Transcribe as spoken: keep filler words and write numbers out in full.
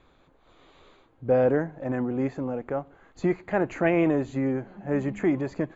better, and then release and let it go. So you can kind of train as you as you treat. Just can,